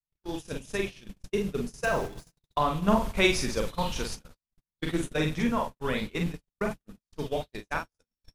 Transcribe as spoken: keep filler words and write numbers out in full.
sensations in themselves are not cases of consciousness, because they do not bring in this reference to what is absent.